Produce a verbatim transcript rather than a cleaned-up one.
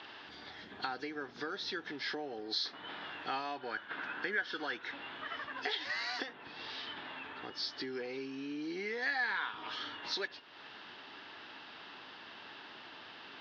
Uh, they reverse your controls. Oh boy. Maybe I should like... Let's do a... Yeah! Switch.